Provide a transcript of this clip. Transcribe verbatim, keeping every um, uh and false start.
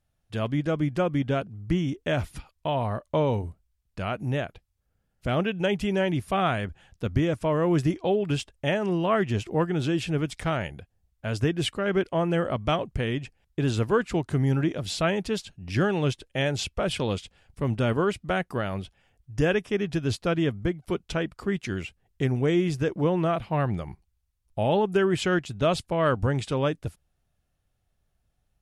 w w w dot b f r o dot net. Founded in nineteen ninety-five, the B F R O is the oldest and largest organization of its kind. As they describe it on their About page, it is a virtual community of scientists, journalists, and specialists from diverse backgrounds dedicated to the study of Bigfoot-type creatures in ways that will not harm them. All of their research thus far brings to light the